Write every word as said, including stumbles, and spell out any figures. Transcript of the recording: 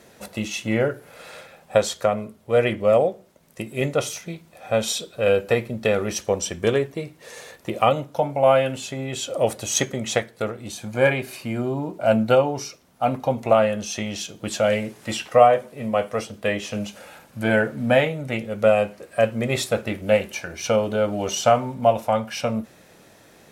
this year has gone very well. The industry has uh, taken their responsibility. The uncompliances of the shipping sector is very few, and those uncompliances, which I described in my presentations, were mainly about administrative nature. So there was some malfunction.